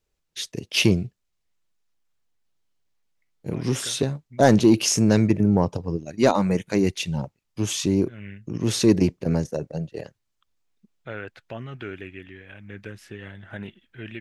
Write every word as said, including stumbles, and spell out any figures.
İşte Çin, e, Başka? Rusya. Bence ikisinden birini muhatap alırlar. Ya Amerika ya Çin abi. Rusya'yı Hmm, Rusya'yı da iplemezler bence yani. evet, bana da öyle geliyor ya. Nedense yani hani öyle